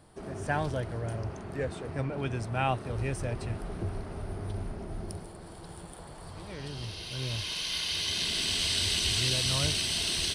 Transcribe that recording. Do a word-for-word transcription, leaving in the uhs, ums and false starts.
It sounds like a rattle. Yes, sir. He'll, with his mouth, he'll hiss at you. There it is. Oh, yeah. You hear that noise?